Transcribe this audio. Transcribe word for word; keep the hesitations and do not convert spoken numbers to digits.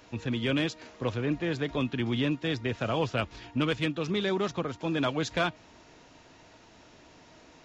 once millones procedentes de contribuyentes de Zaragoza. novecientos mil euros corresponden a Huesca